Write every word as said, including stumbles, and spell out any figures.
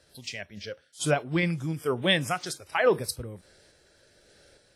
Championship, so that when Gunther wins, not just the title gets put over,